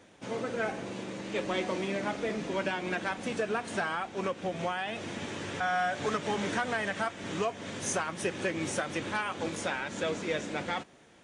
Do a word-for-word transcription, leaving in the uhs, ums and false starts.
ก็จะเก็บไว้ตรงนี้นะครับเป็นโกดังนะครับที่จะรักษาอุณหภูมิไว้อุณหภูมิข้างในนะครับลบสามสิบถึงสามสิบห้าองศาเซลเซียสนะครับ